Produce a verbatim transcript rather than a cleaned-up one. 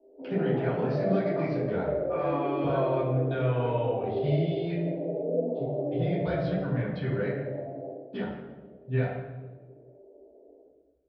Henry Cavill, he seems like a decent guy, but Oh, no. He he he played Superman too, right? yeah. Yeah.